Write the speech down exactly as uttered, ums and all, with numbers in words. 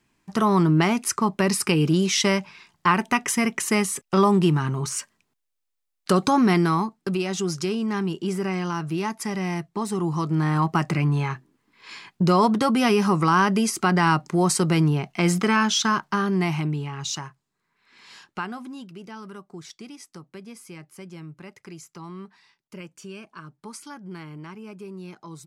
Trón Mécko-Perskej ríše Artaxerxes Longimanus. Toto meno viažu s dejinami Izraela viaceré pozoruhodné opatrenia. Do obdobia jeho vlády spadá pôsobenie Ezdráša a Nehemiáša. Panovník vydal v roku štyristopäťdesiatsedem pred Kristom tretie a posledné nariadenie o